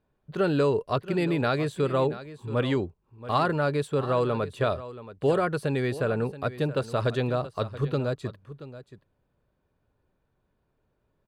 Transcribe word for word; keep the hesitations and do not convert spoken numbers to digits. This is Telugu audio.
చిత్రంలో అక్కినేని నాగేశ్వరరావు మరియు ఆర్ నాగేశ్వరరావుల మధ్య పోరాట సన్నివేశాలను అత్యంత సహజంగా, అద్భుతంగా చిత్రీకరించారు.